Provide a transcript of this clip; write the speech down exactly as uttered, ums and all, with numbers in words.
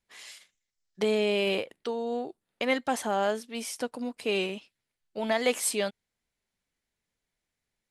De tú en el pasado has visto como que una lección